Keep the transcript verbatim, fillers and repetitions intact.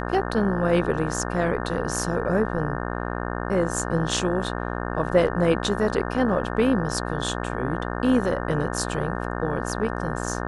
Captain Waverley's character is so open, is, in short, of that nature that it cannot be misconstrued either in its strength or its weakness.